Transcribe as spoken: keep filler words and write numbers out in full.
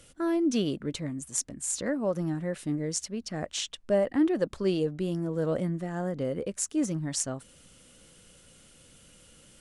"Ah, indeed," returns the spinster, holding out her fingers to be touched, but under the plea of being a little invalided, excusing herself.